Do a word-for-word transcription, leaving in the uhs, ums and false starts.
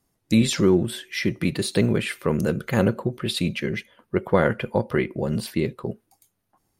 These rules should be distinguished from the mechanical procedures required to operate one's vehicle.